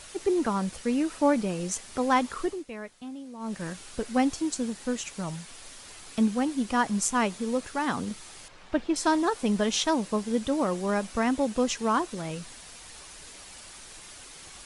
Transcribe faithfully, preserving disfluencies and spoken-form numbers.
had been gone three or four days, the lad couldn't bear it any longer, but went into the first room. And when he got inside, he looked round, but he saw nothing but a shelf over the door where a bramble bush rod lay.